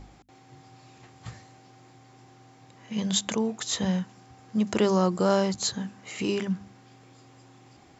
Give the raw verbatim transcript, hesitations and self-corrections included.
инструкция не прилагается фильм